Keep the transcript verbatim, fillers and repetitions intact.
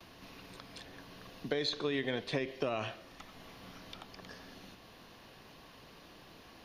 Basically, you're going to take the